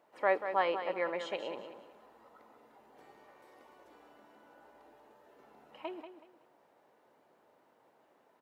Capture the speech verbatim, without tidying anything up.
throat plate of your machine. Okay.